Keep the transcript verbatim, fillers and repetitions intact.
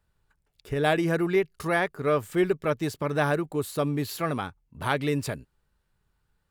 खेलाडीहरूले ट्र्याक र फिल्ड प्रतिस्पर्धाहरूको सम्मिश्रणमा भाग लिन्छन्।